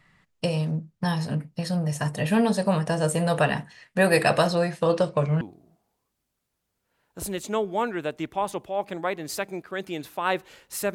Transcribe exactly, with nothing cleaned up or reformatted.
Eh, nada, es un, es un desastre. Yo no sé cómo estás haciendo para... Veo que capaz subís fotos con un... Listen, it's no wonder that the Apostle Paul can write in Second Corinthians five seventeen.